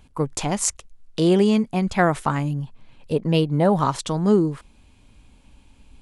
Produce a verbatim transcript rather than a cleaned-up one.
Grotesque, alien, and terrifying, it made no hostile move.